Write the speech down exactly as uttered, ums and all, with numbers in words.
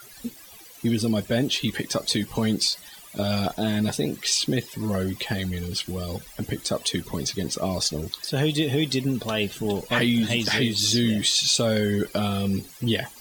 he was on my bench. He picked up two points. Uh, and I think Smith Rowe came in as well and picked up two points against Arsenal. So who did, who didn't play for uh, Jesus? Jesus. Yeah. So um, yeah,